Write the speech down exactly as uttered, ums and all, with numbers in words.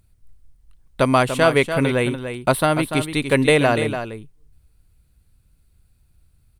ਤਮਾਸ਼ਾ ਵੇਖਣ ਲਈ ਅਸਾਂ ਵੀ ਕਿਸ਼ਤੀ ਕੰਢੇ ਲਾ ਲਈ.